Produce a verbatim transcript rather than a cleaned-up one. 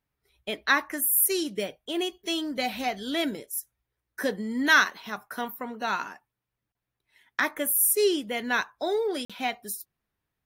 And I could see that anything that had limits could not have come from God. I could see that not only had the